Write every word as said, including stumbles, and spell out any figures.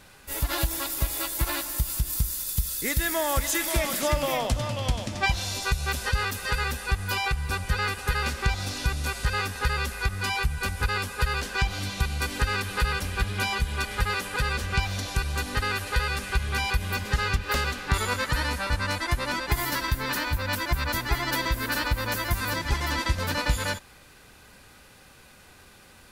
Idemo, chicken kolo.